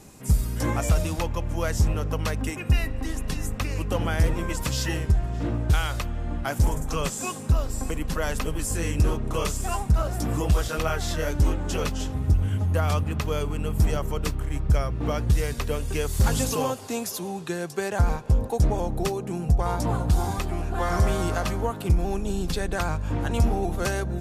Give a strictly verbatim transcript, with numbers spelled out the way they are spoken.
As I dey walk up, I see not on my cake. Put on my enemies to shame. Ah, I focus. Pay the price, no be say no cost. Go mashallah, share good judge. That ugly boy with no fear for the creek. Back then, don't get full. I just want things to get better. Coco go doompa. Me, I be working money cheddar. I need move.